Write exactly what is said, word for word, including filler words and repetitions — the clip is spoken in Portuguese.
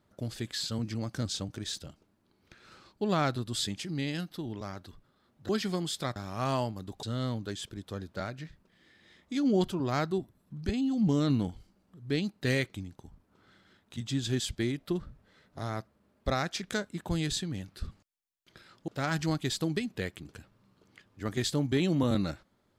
confecção de uma canção cristã. O lado do sentimento, o lado... Hoje vamos tratar da alma, do coração, da espiritualidade, e um outro lado bem humano, bem técnico, que diz respeito à prática e conhecimento. Vou tratar de uma questão bem técnica, de uma questão bem humana,